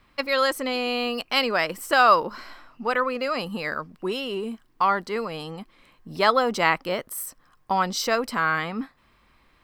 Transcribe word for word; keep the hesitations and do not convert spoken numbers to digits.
if you're listening. Anyway, so what are we doing here? We are doing Yellow Jackets on Showtime.